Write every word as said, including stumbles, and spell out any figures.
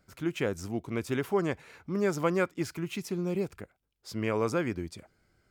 Включать звук на телефоне мне звонят исключительно редко. Смело завидуйте.